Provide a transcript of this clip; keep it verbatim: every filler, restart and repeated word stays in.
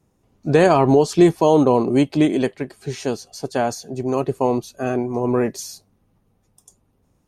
They are mostly found on weakly electric fishes such as gymnotiforms and mormyrids.